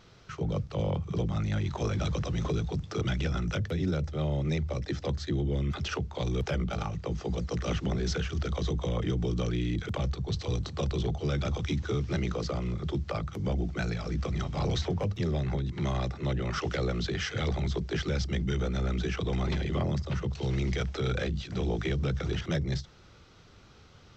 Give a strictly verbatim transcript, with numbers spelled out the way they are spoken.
fogadta a romániai kollégákat, amikor ők ott megjelentek, illetve a néppárti frakcióban hát sokkal temperáltabb fogadtatásban részesültek azok a jobboldali pártokhoz tartozó kollégák, akik nem igazán tudták maguk mellé állítani a választókat. Nyilván, hogy már nagyon sok elemzés elhangzott, és lesz még bőven elemzés a romániai választásokról, minket egy dolog érdekel, és megnéztük